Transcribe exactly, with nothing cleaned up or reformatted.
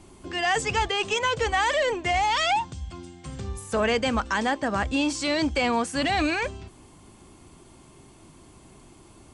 暮らしができなくなるんで。それでもあなたは飲酒運転をするん？